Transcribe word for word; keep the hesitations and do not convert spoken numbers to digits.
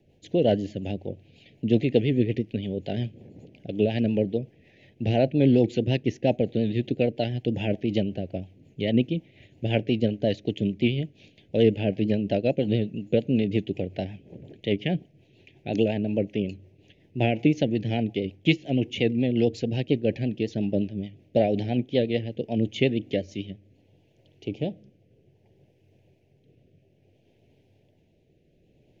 इसको राज्यसभा को, जो कि कभी विघटित नहीं होता है। अगला है नंबर दो, भारत में लोकसभा किसका प्रतिनिधित्व करता है? तो भारतीय जनता का, यानी कि भारतीय जनता इसको चुनती है और ये भारतीय जनता का प्रतिनिधित्व करता है। ठीक है। अगला है नंबर तीन, भारतीय संविधान के किस अनुच्छेद में लोकसभा के गठन के संबंध में प्रावधान किया गया है? तो अनुच्छेद इक्यासी है। ठीक है।